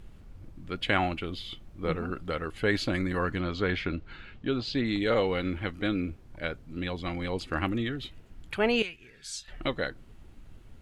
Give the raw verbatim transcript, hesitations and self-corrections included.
the challenges that mm-hmm. are that are facing the organization. You're the C E O and have been at Meals on Wheels for how many years? twenty-eight years. Okay.